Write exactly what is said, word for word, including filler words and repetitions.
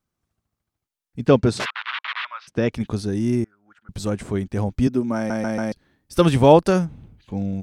Então, pessoal, técnicos aí, o último episódio foi interrompido, mas estamos de volta com